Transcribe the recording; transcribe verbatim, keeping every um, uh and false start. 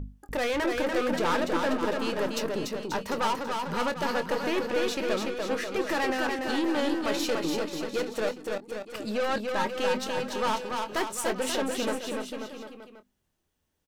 क्रयणं कृतं जालपुटं प्रति गच्छतु अथवा भवतः कृते प्रेषितं पुष्टिकरण ईमेल पश्यतु यत्र योर पैकेज अथवा तत्सदृशं किमपि